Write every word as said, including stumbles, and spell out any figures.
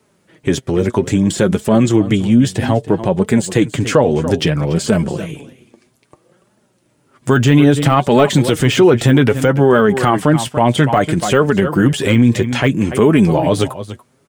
His political team said the funds would be used to help Republicans take control of the General Assembly. Virginia's top elections official attended a February conference sponsored by conservative groups aiming to tighten voting laws